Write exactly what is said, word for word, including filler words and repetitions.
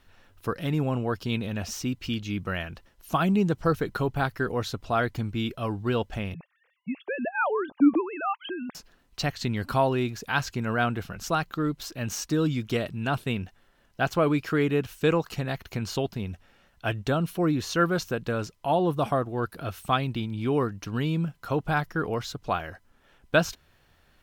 For anyone working in a C P G brand, finding the perfect co-packer or supplier can be a real pain. You spend hours Googling options, texting your colleagues, asking around different Slack groups, and still you get nothing. That's why we created Fiddle Connect Consulting, a done-for-you service that does all of the hard work of finding your dream co-packer or supplier. Best